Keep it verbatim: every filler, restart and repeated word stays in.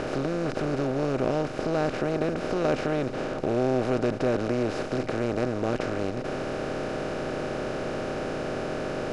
flew through the wood, all fluttering and fluttering over the dead leaves, flickering and muttering.